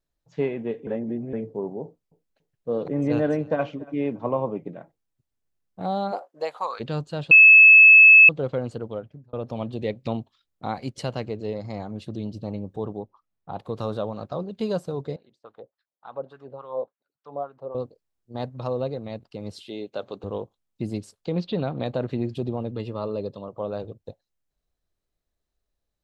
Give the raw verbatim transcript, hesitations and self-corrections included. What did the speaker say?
যে ইঞ্জিনিয়ারিং পড়বো। তো আচ্ছা, আচ্ছা। ইঞ্জিনিয়ারিংটা আসলে কি ভালো হবে কিনা? আ দেখো এটা হচ্ছে আসলে প্রেফারেন্স এর উপর আর কি। ধরো তোমার যদি একদম আ, ইচ্ছা থাকে যে হ্যাঁ আমি শুধু ইঞ্জিনিয়ারিং এ পড়বো আর কোথাও যাব না, তাহলে ঠিক আছে, ওকে, ইটস ওকে। আবার যদি ধরো তোমার ধরো ম্যাথ ভালো লাগে, ম্যাথ কেমিস্ট্রি, তারপর ধরো ফিজিক্স, কেমিস্ট্রি না ম্যাথ আর ফিজিক্স যদি অনেক বেশি ভালো লাগে তোমার পড়ালেখা করতে,